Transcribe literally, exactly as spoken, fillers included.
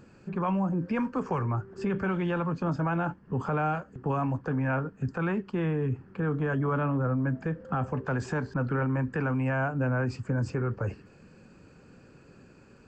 que vamos en tiempo y forma. Así que espero que ya la próxima semana ojalá podamos terminar esta ley que creo que ayudará naturalmente a fortalecer naturalmente la unidad de análisis financiero del país.